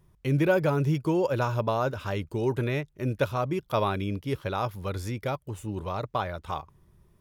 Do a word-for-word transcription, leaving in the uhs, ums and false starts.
اندرا گاندھی کو الٰہ آباد high court نے انتخابی قوانین کی خلاف ورزی کا قصوروار پایا تھا۔